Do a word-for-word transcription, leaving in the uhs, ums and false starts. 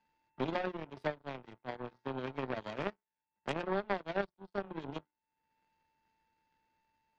လူသားရေးတစ်ဆိုင်ကနေပါဝင်ဆွေးနွေးခဲ့ကြပါတယ်နိုင်ငံတော်မှာ virus ကူးစက်မှုတွေ